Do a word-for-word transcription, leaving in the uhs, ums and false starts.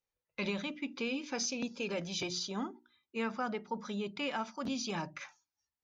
Elle est réputée faciliter la digestion et avoir des propriétés aphrodisiaques.